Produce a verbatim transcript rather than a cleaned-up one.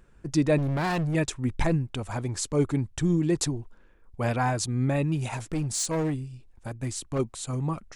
Did any man yet repent of having spoken too little, whereas many have been sorry that they spoke so much?